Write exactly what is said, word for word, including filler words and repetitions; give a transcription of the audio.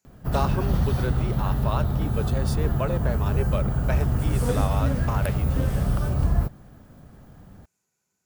تاہم قدرتی آفات کی وجہ سے بڑے پیمانے پر قحط کی اطلاعات آ رہی تھیں۔